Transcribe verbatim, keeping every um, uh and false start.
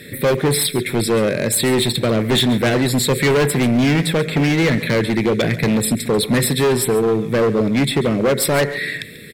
Focus, which was a, a series just about our vision and values. And so if you're relatively new to our community, I encourage you to go back and listen to those messages. They're all available on YouTube, on our website.